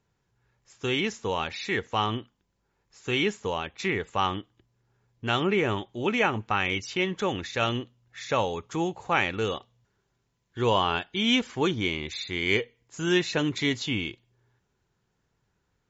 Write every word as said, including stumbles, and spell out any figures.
随所事方，随所治方，能令无量百千众生受诸快乐。若衣服饮食，滋生之具，